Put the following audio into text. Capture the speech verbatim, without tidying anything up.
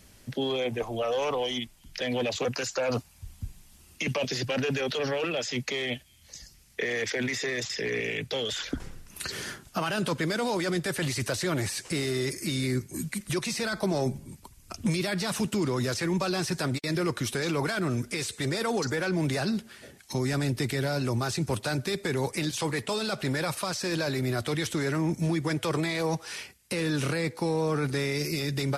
pude de jugador, hoy tengo la suerte de estar y participar desde otro rol, así que eh, felices eh, todos. Amaranto, primero obviamente felicitaciones, eh, y yo quisiera como mirar ya a futuro y hacer un balance también de lo que ustedes lograron. Es primero volver al Mundial, obviamente que era lo más importante, pero el, sobre todo en la primera fase de la eliminatoria estuvieron un muy buen torneo, el récord de, de